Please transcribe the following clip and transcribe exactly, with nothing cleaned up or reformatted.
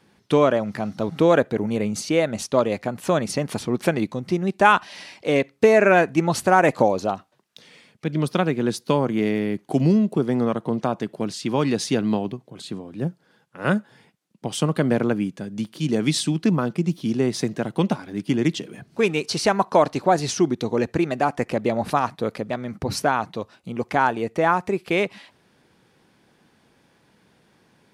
e un cantautore per unire insieme storie e canzoni senza soluzione di continuità, eh, per dimostrare cosa? Per dimostrare che le storie comunque vengono raccontate qualsivoglia sia il modo, qualsivoglia, eh, possono cambiare la vita di chi le ha vissute, ma anche di chi le sente raccontare, di chi le riceve. Quindi ci siamo accorti quasi subito con le prime date che abbiamo fatto e che abbiamo impostato in locali e teatri che